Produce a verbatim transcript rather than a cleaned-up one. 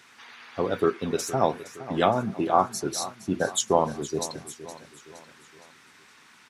However, in the south, beyond the Oxus, he met strong resistance.